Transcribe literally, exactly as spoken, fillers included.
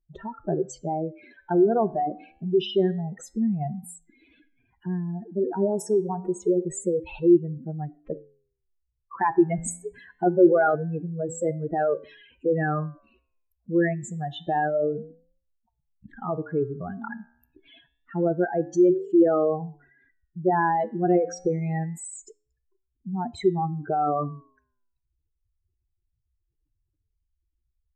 talk about it today a little bit and to share my experience. Uh, but I also want this to be like a safe haven from like the crappiness of the world, and you can listen without, you know, worrying so much about all the crazy going on. However, I did feel that what I experienced not too long ago